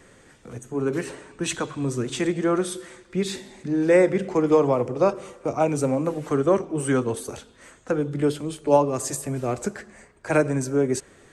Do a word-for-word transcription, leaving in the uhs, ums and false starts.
Evet, burada bir dış kapımızla içeri giriyoruz. Bir L bir koridor var burada ve aynı zamanda bu koridor uzuyor dostlar. Tabi biliyorsunuz doğalgaz sistemi de artık Karadeniz bölgesi